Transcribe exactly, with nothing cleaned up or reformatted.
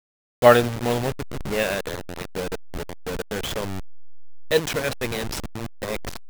Started more than one season? Yeah, I did. Really good. Really good. There's some interesting M C U takes